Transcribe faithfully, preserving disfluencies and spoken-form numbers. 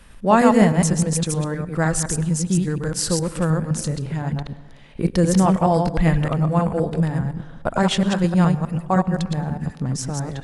"Why then," says Mister Lorry, grasping his eager but so firm and steady hand, "it does not all depend on one old man, but I shall have a young and ardent man at my side,